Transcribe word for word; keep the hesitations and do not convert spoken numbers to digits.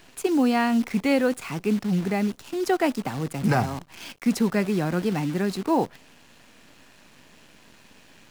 치 모양 그대로 작은 동그라미 캔 조각이 나오잖아요. 네. 그 조각을 여러 개 만들어주고